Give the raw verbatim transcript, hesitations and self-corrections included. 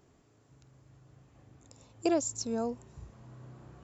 и расцвел